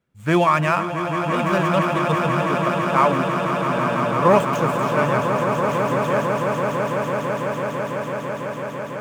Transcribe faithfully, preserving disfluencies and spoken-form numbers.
wyłania i w zależności od pewnego kapitału rozprzestrzenia się w świecie.